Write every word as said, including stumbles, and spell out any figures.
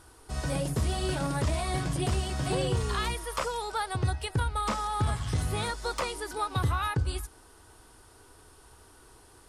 They see on M T V. Ice is cool, but I'm looking for more. Simple things is what my heart beats.